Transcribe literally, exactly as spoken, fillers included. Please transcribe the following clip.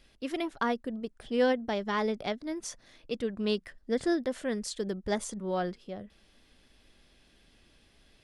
Even if I could be cleared by valid evidence, it would make little difference to the blessed world here.